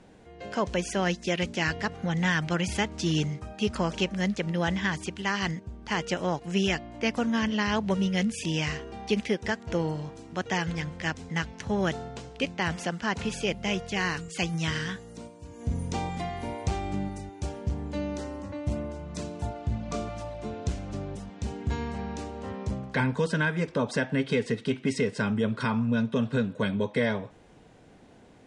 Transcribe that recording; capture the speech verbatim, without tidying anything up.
เข้าไปซอยเจรจากับหัวหน้าบริษัทจีนที่ขอเก็บเงินจํานวนห้าสิบล้านถ้าจะออกเวียกแต่คนงานลาวบ่มีเงินเสียจึงถูกกักโตวบ่ต่างหยังกับนักโทษติดตามสัมภาษณ์พิเศษได้จากไสญาการโฆษณาเวียกตอบแชทในเขตเศรษฐกิจพิเศษสามเหลี่ยมคําเมืองต้นเพิ่งแขวงบ่อแก้ว